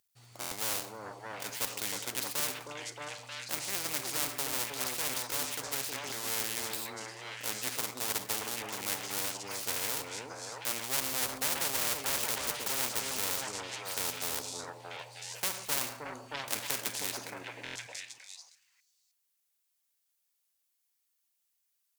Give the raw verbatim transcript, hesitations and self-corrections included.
It's up to you to decide. And here's an example of the same sculpture, basically we're using a different color balloon to make the sails, and one more bubble I attach at the front of the sailboard. Have fun and happy tasting.